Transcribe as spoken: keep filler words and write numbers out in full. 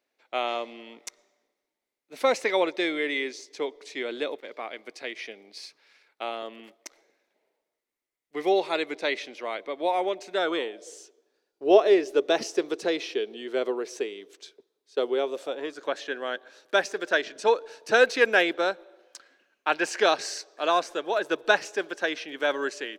Um, the first thing I want to do really is talk to you a little bit about invitations. Um, we've all had invitations, right? But what I want to know is, what is the best invitation you've ever received? So we have the here's the question, right? Best invitation. Talk, turn to your neighbour and discuss and ask them, what is the best invitation you've ever received?